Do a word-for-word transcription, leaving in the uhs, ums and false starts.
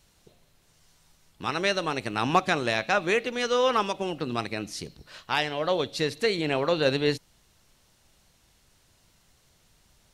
మన మీద మనకి నమ్మకం లేక వేటి మీదో నమ్మకం ఉంటుంది మనకి ఎంతసేపు. ఆయన ఎవడో వచ్చేస్తే ఈయన ఎవడో చదివేస్తే